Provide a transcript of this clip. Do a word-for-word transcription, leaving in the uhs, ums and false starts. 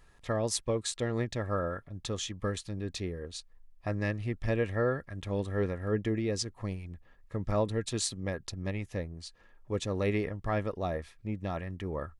Charles spoke sternly to her until she burst into tears, and then he petted her and told her that her duty as a queen compelled her to submit to many things which a lady in private life need not endure.